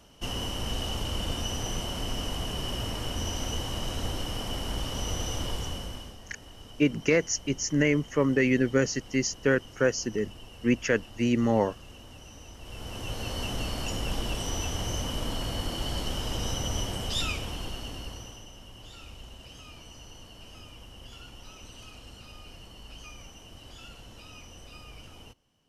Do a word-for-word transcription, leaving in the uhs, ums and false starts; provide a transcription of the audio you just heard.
It gets its name from the university's third president, Richard V. Moore.